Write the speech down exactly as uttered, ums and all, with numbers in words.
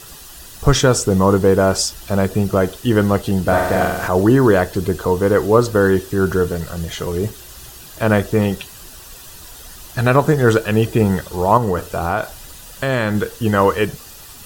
push us, they motivate us. And I think like even looking back at how we reacted to COVID, it was very fear driven initially. And I think, and I don't think there's anything wrong with that. And, you know, it,